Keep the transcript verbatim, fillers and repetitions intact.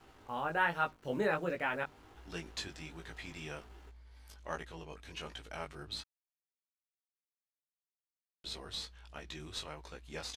อ๋อได้ครับผมนี่แหละผู้จัดการครับ Link to the Wikipedia article about conjunctive adverbs. Source. I do, so I will click yes.